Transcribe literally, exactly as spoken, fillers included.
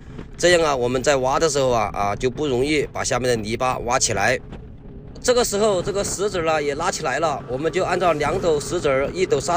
这样啊，我们在挖的时候啊啊就不容易把下面的泥巴挖起来。这个时候，这个石子呢也拉起来了，我们就按照两斗石子一斗沙